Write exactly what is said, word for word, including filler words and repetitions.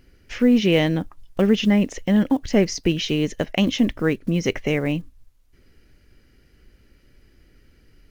Phrygian originates in an octave species of ancient Greek music theory.